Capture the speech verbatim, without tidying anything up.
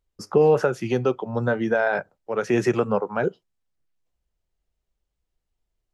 sus cosas, siguiendo como una vida, por así decirlo, normal.